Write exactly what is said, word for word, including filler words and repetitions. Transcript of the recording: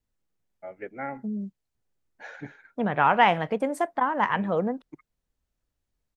ở Việt Nam. Ừ. Nhưng mà rõ ràng là cái chính sách đó là ảnh hưởng đến